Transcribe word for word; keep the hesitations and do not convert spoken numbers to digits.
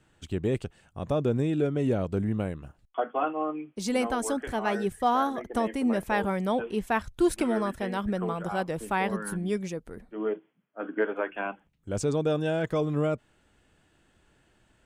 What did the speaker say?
du Québec entend donner le meilleur de lui-même. J'ai l'intention de travailler fort, tenter de me faire un nom et faire tout ce que mon entraîneur me demandera de faire du mieux que je peux. La saison dernière, Colin Rat